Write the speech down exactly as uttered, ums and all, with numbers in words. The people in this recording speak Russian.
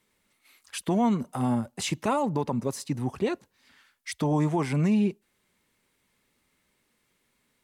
что он а, считал до там, двадцати двух лет, что у его жены